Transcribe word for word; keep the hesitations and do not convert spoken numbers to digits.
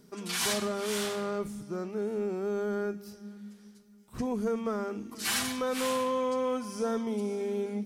رفتنت کوه من منو زمین